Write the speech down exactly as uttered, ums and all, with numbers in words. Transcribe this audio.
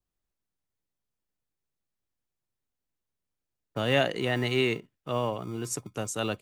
فهي يعني ايه، اه انا لسه كنت هسألك